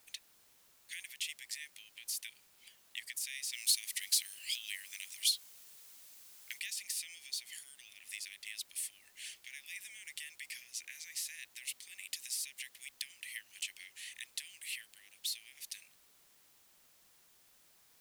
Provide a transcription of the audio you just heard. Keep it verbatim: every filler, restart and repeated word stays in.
Kind of a cheap example, but still. You could say some soft drinks are holier than others. I'm guessing some of us have heard a lot of these ideas before, but I lay them out again because, as I said, there's plenty to this subject we don't hear much about and don't hear brought up so often.